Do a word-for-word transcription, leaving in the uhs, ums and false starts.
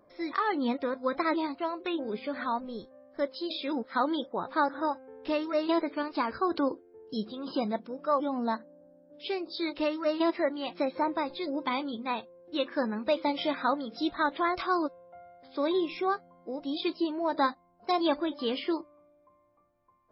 四二年，德国大量装备五十毫米和七十五毫米火炮后 ，K V 一 的装甲厚度已经显得不够用了，甚至 K V 一 侧面在三百至五百米内也可能被三十毫米机炮穿透。所以说，无敌是寂寞的，但也会结束。